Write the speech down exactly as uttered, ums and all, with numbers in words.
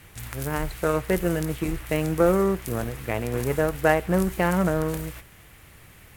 I saw fiddling in the shoestring bow. If you want a granny with your dog bite, no, no, no.